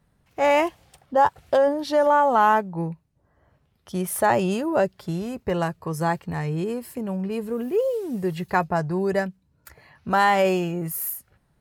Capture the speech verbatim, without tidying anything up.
é da Ângela Lago, que saiu aqui pela Kozak Naif, num livro lindo de capa dura, mas